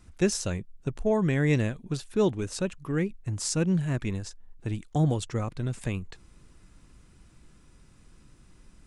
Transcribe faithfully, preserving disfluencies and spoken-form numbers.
this sight, the poor marionette was filled with such great and sudden happiness that he almost dropped in a faint.